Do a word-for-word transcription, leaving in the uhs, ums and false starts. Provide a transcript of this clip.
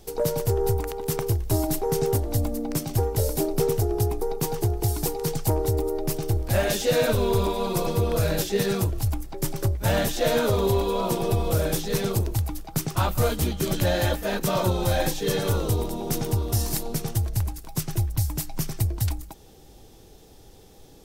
ẹ ṣé o ẹ ṣé o ẹ ṣé o ẹ ṣé o Afrojuju lẹ fẹ́ gbọ́ o ẹ ṣé o.